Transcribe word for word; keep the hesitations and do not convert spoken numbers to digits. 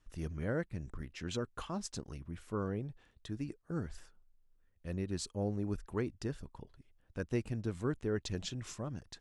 The American preachers are constantly referring to the earth, and it is only with great difficulty that they can divert their attention from it.